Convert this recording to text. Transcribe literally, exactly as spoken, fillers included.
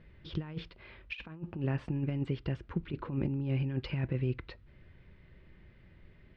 leicht schwanken lassen, wenn sich das Publikum in mir hin und her bewegt.